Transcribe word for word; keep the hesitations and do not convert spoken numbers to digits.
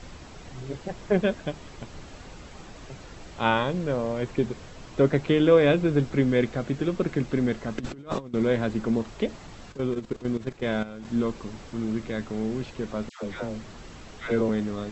Ah, no, es que to- toca que lo veas desde el primer capítulo porque el primer capítulo a uno lo deja así como, ¿qué? Uno, uno se queda loco, uno se queda como, uy, ¿qué pasó acá? Pero bueno,